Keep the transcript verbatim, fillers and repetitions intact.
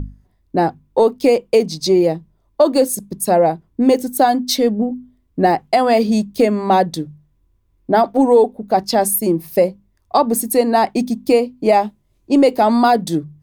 na oke ejije ya. O gosipụtara mmetụta nchegbu na enweghị ike mmadụ na mkpụrụ okwu kachasị mfe. Ọ bụ site na ikike ya ime ka mmadụ